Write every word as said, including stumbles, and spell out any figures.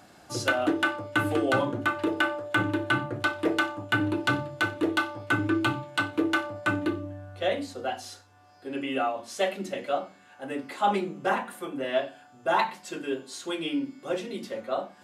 It's uh, four. Okay, so that's going to be our second tekka, and then coming back from there, back to the swinging bhajani tekka.